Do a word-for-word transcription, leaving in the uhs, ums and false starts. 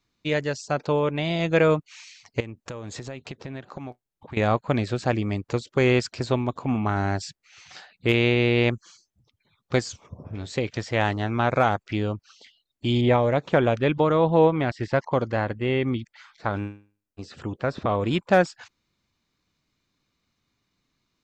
día ya está todo negro, entonces hay que tener como cuidado con esos alimentos, pues que son ma- como más, eh, pues no sé, que se dañan más rápido. Y ahora que hablas del borojo, me haces acordar de mi, o sea, mis frutas favoritas.